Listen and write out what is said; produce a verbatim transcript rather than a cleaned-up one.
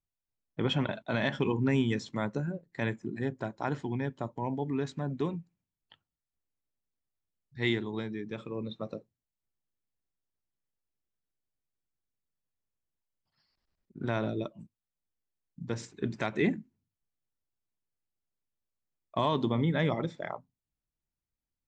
يا باشا، انا انا اخر اغنيه سمعتها كانت اللي هي بتاعت، عارف اغنيه بتاعت مروان بابلو اللي هي اسمها الدون. هي الاغنيه دي, دي اخر اغنيه سمعتها. لا لا لا. بس بتاعت ايه؟ اه دوبامين، ايوه عارفها يا عم.